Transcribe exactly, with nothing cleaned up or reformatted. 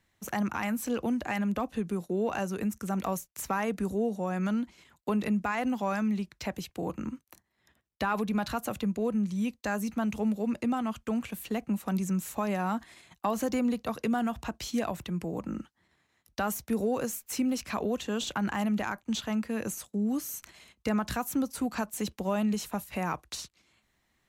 aus einem Einzel- und einem Doppelbüro, also insgesamt aus zwei Büroräumen. Und in beiden Räumen liegt Teppichboden. Da, wo die Matratze auf dem Boden liegt, da sieht man drumherum immer noch dunkle Flecken von diesem Feuer. Außerdem liegt auch immer noch Papier auf dem Boden. Das Büro ist ziemlich chaotisch. An einem der Aktenschränke ist Ruß. Der Matratzenbezug hat sich bräunlich verfärbt.